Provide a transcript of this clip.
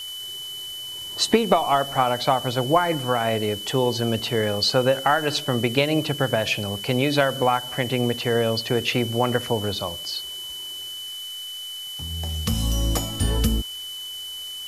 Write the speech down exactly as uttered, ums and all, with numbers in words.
Speedball Art Products offers a wide variety of tools and materials so that artists from beginning to professional can use our block printing materials to achieve wonderful results.